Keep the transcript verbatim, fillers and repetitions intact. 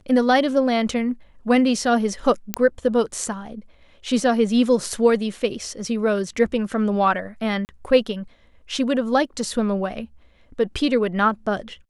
In the light of the lantern, Wendy saw his hook grip the boat's side. She saw his evil, swarthy face as he rose, dripping from the water, and, quaking, she would have liked to swim away, but Peter would not budge.